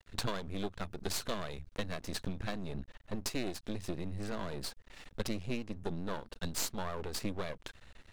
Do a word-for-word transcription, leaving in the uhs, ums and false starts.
For a time he looked up at the sky, then at his companion, and tears glittered in his eyes, but he heeded them not, and smiled as he wept.